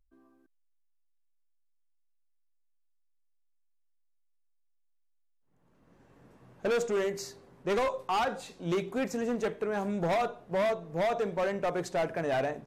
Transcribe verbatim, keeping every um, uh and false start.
hello students, देखो आज liquid solution chapter में हम बहुत बहुत बहुत इंपॉर्टेंट टॉपिक स्टार्ट करने जा रहे हैं